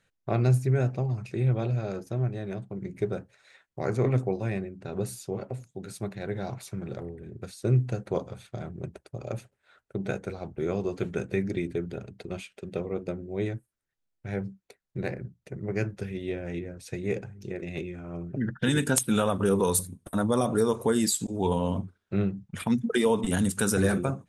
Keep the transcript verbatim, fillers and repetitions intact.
اه الناس دي بقى طبعا هتلاقيها بقى لها زمن يعني أطول من كده. وعايز أقول لك والله يعني أنت بس وقف وجسمك هيرجع أحسن من الأول يعني. بس أنت توقف، فاهم؟ أنت توقف، تبدأ تلعب رياضة، تبدأ تجري، تبدأ تنشط الدورة الدموية، فاهم؟ لا بجد هي هي سيئة يعني هي. خليني كسل العب رياضه اصلا، انا بلعب رياضه كويس والحمد مم. لله رياضي يعني في كذا لعبه.